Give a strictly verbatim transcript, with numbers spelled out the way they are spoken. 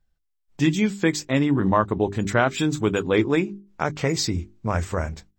Did you fix any remarkable contraptions with it lately? Ah, Casey, my friend.